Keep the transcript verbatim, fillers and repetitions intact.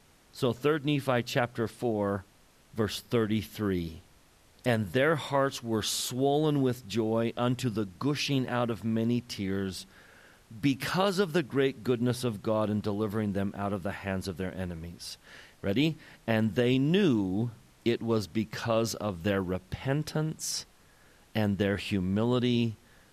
So Third Nephi chapter four, verse thirty-three. And their hearts were swollen with joy unto the gushing out of many tears, because of the great goodness of God in delivering them out of the hands of their enemies. Ready? And they knew it was because of their repentance and their humility